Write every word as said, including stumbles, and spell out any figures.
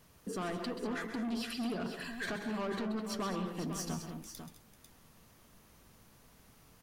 Seite ursprünglich vier, statt wie heute nur zwei Fenster.